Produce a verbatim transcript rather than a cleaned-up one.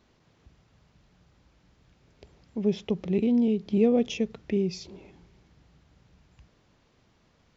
выступление девочек песни